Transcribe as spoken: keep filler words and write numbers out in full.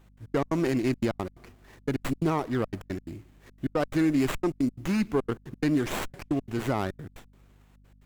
dumb and idiotic, that it's not your identity. Your identity is something deeper than your sexual desires.